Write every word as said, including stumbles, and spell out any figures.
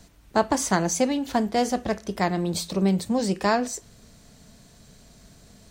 Va passar la seva infantesa practicant amb instruments musicals